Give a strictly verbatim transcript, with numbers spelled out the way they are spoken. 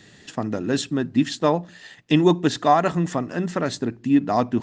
vandalisme, diefstal en ook beskadiging van infrastruktuur daartoe